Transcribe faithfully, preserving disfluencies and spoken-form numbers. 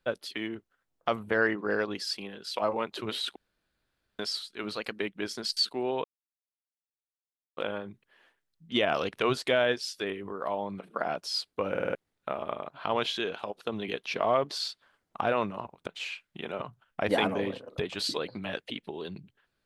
that too. I've very rarely seen it. So I went to a school. This it was like a big business school, and yeah, like those guys, they were all in the frats. But uh, how much did it help them to get jobs? I don't know. That's you know, I Yeah, I think don't they really know. they just like met people in